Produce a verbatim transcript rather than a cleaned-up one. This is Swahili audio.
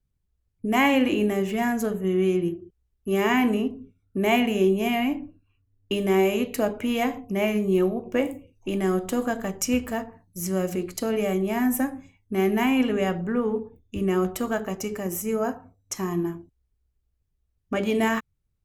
Nile ina vyanzo viwili, yaani Nile yenyewe inayoitwa pia Nile nyeupe inayotoka katika ziwa Victoria Nyanza, na Nile ya blue inayotoka katika ziwa Tana. Majina